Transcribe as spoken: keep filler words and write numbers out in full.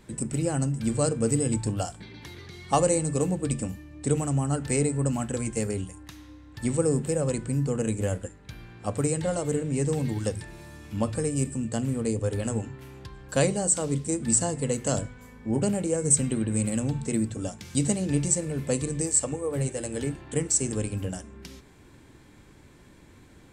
இதுக்கு பிரியா ஆனந்த் இவ்வாறு பதில் அளித்துள்ளார். அவரை எனக்கு ரொம்ப பிடிக்கும். திருமணமானால் பெயரை கூட மாற்றவே தேவையில்லை. இவ்வளவு பேர் அவரை பின்தொடர்கிறார்கள். அப்படியென்றால் அவரிடம் ஏதோ ஒன்று உள்ளது. மக்களை ஈர்க்கும் தன்மையுடையவர் எனவும் கைலாசாவிற்கு விசா கிடைத்தால் உடனடியாக சென்று விடுவேன் எனவும் தெரிவித்துள்ளார். இதனை நெட்டிசன்கள் பகிர்ந்து சமூக வலைதளங்களில் ட்ரெண்ட் செய்து வருகின்றனர்.